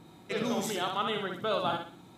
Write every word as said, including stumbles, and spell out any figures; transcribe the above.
It knows me. My name rings bells. I